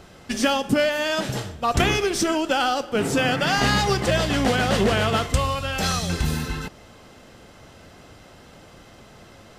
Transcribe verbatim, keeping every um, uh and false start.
Jumping, my baby showed up and said I would tell you well, well, I thought